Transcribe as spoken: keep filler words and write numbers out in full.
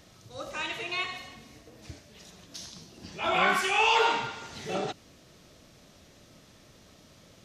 Ủa, thay nó phiên nha. La azione!